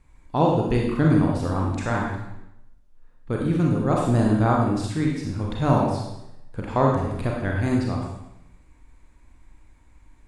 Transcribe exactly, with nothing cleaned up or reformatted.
All the big criminals are on the track. But even the rough men about in the streets and hotels could hardly have kept their hands off.